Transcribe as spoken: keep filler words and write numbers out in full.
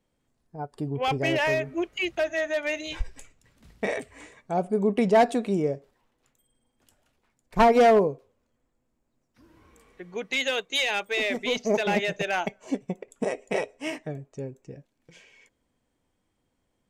आपकी गुट्ठी गायब, गुट्ठी तो दे दे मेरी। आपकी गुट्ठी जा चुकी है, खा गया वो। गुट्ठी जो होती है यहाँ पे बीच चला गया तेरा। अच्छा अच्छा